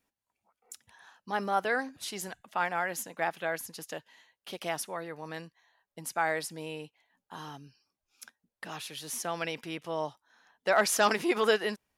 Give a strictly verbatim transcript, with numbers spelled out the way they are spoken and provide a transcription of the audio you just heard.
My mother, she's an fine artist and a graphic artist and just a kick-ass warrior woman, inspires me. Um, gosh, there's just so many people. There are so many people that